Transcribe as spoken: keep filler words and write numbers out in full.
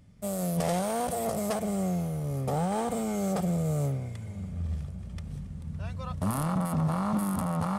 Dai ancora.